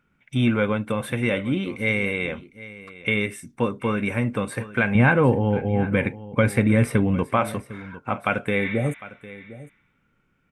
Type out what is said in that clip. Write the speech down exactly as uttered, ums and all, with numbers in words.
Y luego entonces de allí eh, es, po- podrías entonces planear o, o o ver cuál sería el segundo paso, aparte del viaje.